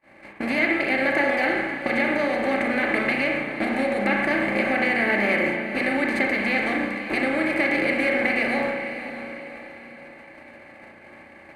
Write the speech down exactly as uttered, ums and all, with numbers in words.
Ndiyatmi e natal ngal ko janngowo goto naɗɗo Mbege mo Boubou Bakka e hoɗere Ranéré ene woodi cate jeegom ene woni kadi e nder Mbege o